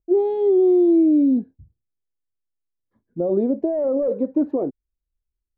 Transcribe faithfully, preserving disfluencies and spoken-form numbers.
Yay! Now leave it there. Look, get this one.